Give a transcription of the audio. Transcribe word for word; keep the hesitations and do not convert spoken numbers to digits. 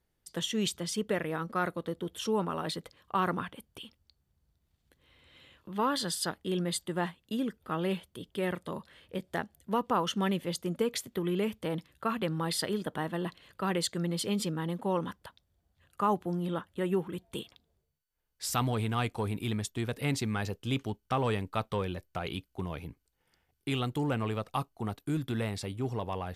syistä Siperiaan karkotetut suomalaiset armahdettiin. Vaasassa ilmestyvä Ilkka-lehti kertoo, että Vapausmanifestin teksti tuli lehteen kahden maissa iltapäivällä kahdeskymmenesensimmäinen kolmatta Kaupungilla jo juhlittiin. Samoihin aikoihin ilmestyivät ensimmäiset liput talojen katoille tai ikkunoihin. Illan tullen olivat akkunat yltyleensä juhlavalaistuneet